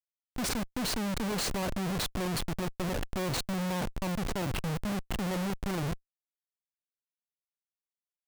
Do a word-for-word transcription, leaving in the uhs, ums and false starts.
This increasing to the slightly responsible for that first and marked undertaking, making them agree.